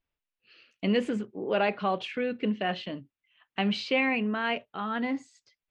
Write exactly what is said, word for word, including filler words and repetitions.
And this is what I call true confession. I'm sharing my honest